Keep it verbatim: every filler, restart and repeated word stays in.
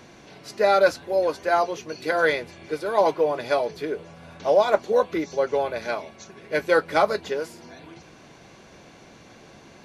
status quo establishmentarians, because they're all going to hell too. A lot of poor people are going to hell if they're covetous.